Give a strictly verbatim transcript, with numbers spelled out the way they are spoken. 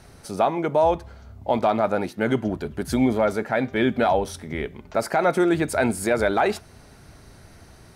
zusammengebaut und dann hat er nicht mehr gebootet, beziehungsweise kein Bild mehr ausgegeben. Das kann natürlich jetzt ein sehr, sehr leicht